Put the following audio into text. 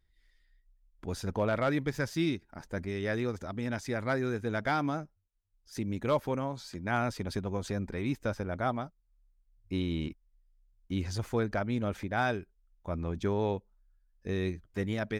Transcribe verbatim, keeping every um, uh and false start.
Pues con la radio empecé así, hasta que ya digo, también hacía radio desde la cama, sin micrófonos, sin nada, sino haciendo hacía entrevistas en la cama. Y, y eso fue el camino al final, cuando yo eh, tenía